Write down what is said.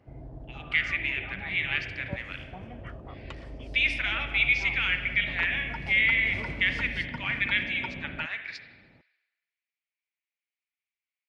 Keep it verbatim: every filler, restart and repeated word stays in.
वो कैसे बिहेव कर रहे हैं इन्वेस्ट करने वाले। तीसरा बीबीसी का आर्टिकल है कि कैसे बिटकॉइन एनर्जी यूज करता है